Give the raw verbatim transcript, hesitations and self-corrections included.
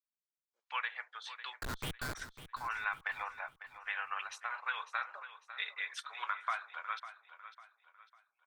Por ejemplo, si tú captas con la pelota, pero no la estás rebotando, eh, es como una falta, ¿no?